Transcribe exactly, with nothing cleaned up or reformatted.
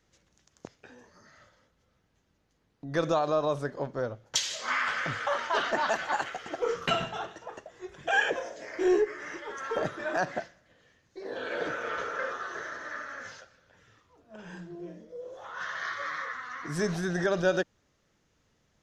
قردوا على راسك اوبيرا. زيد زيد قرد هذاك.